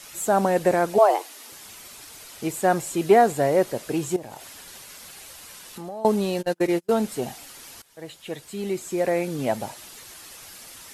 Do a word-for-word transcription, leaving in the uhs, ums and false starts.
самое дорогое, и сам себя за это презирал. Молнии на горизонте расчертили серое небо.